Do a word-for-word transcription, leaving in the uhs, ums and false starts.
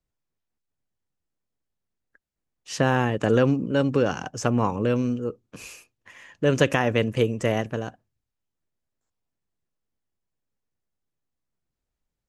ใช่แต่เริ่มเริ่มเบื่อสมองเริ่มเริ่มจะกลายเป็นเพลงแจ๊สไปละ